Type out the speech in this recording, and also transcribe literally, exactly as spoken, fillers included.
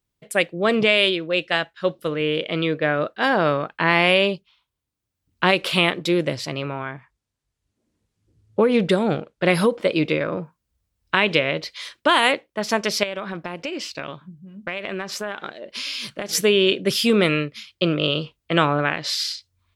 It's like one day you wake up, hopefully, and you go, oh, I, I can't do this anymore. Or you don't, but I hope that you do. I did, but that's not to say I don't have bad days still, mm-hmm. right? And that's the uh, that's the the human in me, in all of us.